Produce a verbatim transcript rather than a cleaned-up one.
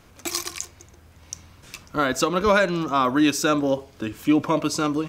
Alright, so I'm going to go ahead and uh, reassemble the fuel pump assembly.